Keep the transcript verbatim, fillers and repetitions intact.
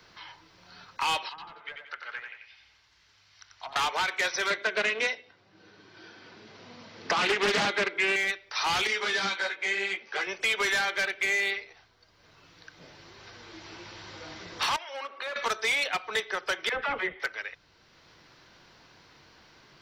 आभार व्यक्त करें। और आभार कैसे व्यक्त करेंगे? ताली बजा करके, थाली बजा करके, घंटी बजा करके हम उनके प्रति अपनी कृतज्ञता व्यक्त करें।